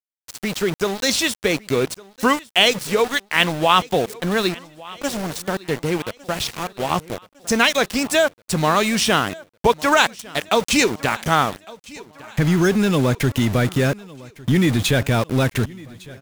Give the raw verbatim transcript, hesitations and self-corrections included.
featuring delicious baked goods, fruit, eggs, yogurt, and waffles. And really, who doesn't want to start their day with a fresh hot waffle? Tonight La Quinta, tomorrow you shine. Book direct at L Q dot com. Have you ridden an electric e-bike yet? You need to check out Electric.